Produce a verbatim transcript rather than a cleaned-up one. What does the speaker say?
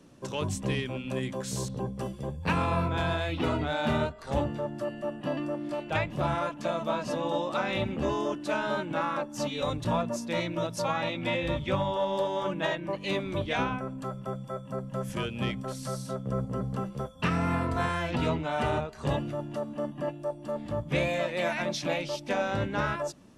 trotzdem nix. Armer junger Krupp, dein Vater war so ein guter Nazi und trotzdem nur zwei Millionen im Jahr für nix. Armer junger Krupp, wär er ein schlechter Nazi.